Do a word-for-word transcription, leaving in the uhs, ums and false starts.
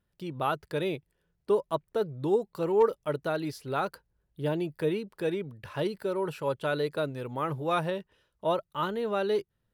की बात करें तो अब तक दो करोड़ अड़तालीस लाख यानी करीब करीब ढाई करोड़ शौचालय का निर्माण हुआ है और आने वाले